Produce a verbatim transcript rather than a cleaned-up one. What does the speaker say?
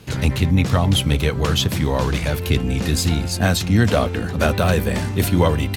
And kidney problems may get worse if you already have kidney disease. Ask your doctor about Diovan if you already